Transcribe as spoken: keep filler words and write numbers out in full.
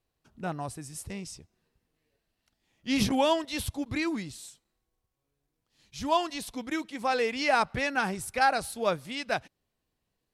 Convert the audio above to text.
da nossa existência. E João descobriu isso. João descobriu que valeria a pena arriscar a sua vida